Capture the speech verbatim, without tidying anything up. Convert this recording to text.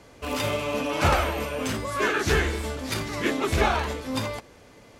Стережись, відпускай!